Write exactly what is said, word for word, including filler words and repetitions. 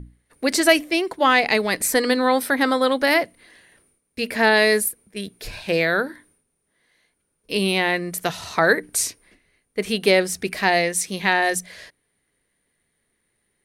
which is, I think, why I went cinnamon roll for him a little bit, because the care and the heart that he gives, because he has